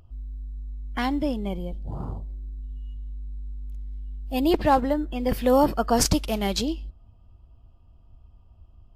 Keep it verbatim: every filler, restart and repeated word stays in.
and the inner ear. Any problem in the flow of acoustic energy?